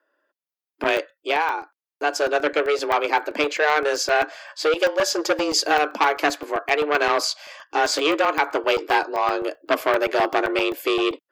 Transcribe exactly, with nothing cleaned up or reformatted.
But, yeah, that's another good reason why we have the Patreon is uh, so you can listen to these uh, podcasts before anyone else, uh, so you don't have to wait that long before they go up on our main feed.